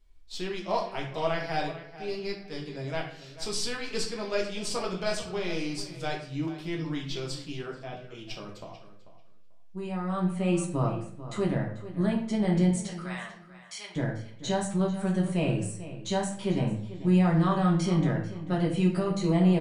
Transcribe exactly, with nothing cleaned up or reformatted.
Siri, oh, I thought I had it. Dang it, dang it, dang it. So Siri is going to let you some of the best ways that you can reach us here at H R Talk. We are on Facebook, Twitter, LinkedIn, and Instagram. Tinder, just look for the face. Just kidding, we are not on Tinder, but if you go to any